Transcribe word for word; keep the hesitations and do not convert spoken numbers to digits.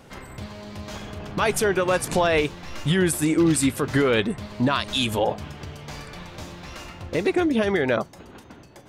My turn to let's play use the Uzi for good, not evil. Anybody come behind me or no?